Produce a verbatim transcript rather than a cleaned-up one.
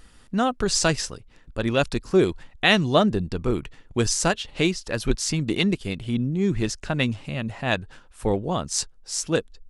Not precisely, but he left a clue, and London to boot, with such haste as would seem to indicate he knew his cunning hand had, for once, slipped